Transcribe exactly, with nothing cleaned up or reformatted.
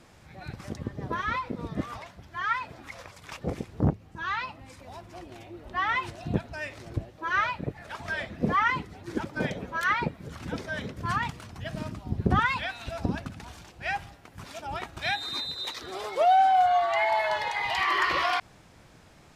ซ้ายซ้ายซ้ายซ้ายซ้ายซ้ายซ้ายซ้ายซ้าย